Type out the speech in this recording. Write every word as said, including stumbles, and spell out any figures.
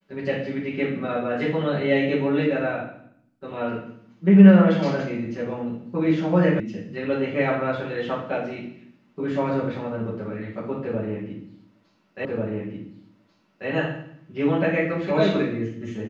তুমি chat GPT কে বা যে কোনো এআই কে বললেই তারা তোমার বিভিন্ন ধরনের সমাধান দিয়ে দিচ্ছে এবং খুবই সহজে দিচ্ছে, যেগুলো দেখে আমরা আসলে সব কাজই খুবই সহজভাবে সমাধান করতে পারি বা করতে পারি আর কি, তাই পারি আর কি, তাই না? জীবনটাকে একদম সহজ করে দিয়েছে।